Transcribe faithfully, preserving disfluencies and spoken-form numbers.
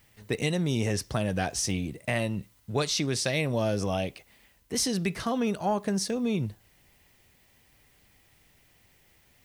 The enemy has planted that seed. And what she was saying was like, this is becoming all consuming.